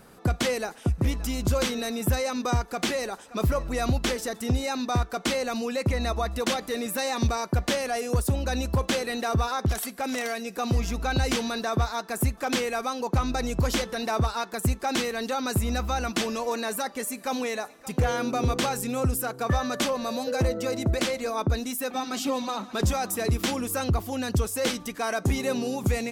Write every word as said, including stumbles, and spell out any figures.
kapela biti joy na nizayamba kapela maflopu ya mupesha tiniyamba kapela muleke na bwate bwate nizayamba kapela iwasunga nikopele ndaba akasi kamera nikamujuka na yuma ndaba akasi kamera bango kamba nikosheta ndaba akasi kamera ndama zinavala mpuno ona zake sikamwela tikamba mabazi nolusaka bama choma mongare joy di beerio apandise bama shoma matracks alifulu sangafuna ntosei tikarapire muuvene